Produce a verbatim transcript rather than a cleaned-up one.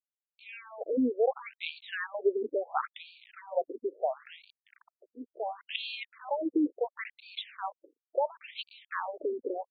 Ini bukan tahu di bukan tahu di bukan tahu di bukan tahu di bukan tahu di bukan tahu di bukan